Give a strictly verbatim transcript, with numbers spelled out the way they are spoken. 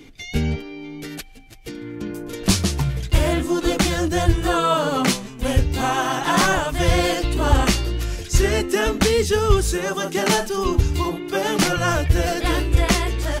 Elle voudrait bien d'un homme, mais pas avec toi. C'est un bijou, c'est vrai qu'elle a tout pour perdre la tête.